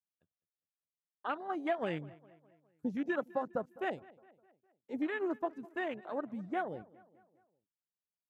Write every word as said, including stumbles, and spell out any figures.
I'm only yelling because you did a fucked up thing. If you didn't do the fucked up thing, I wouldn't be yelling.